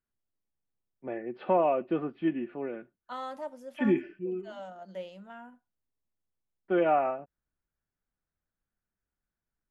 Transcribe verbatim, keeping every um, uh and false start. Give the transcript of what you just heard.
没错，就是居里夫人。啊，他不是居里放出那夫，个雷吗？对啊，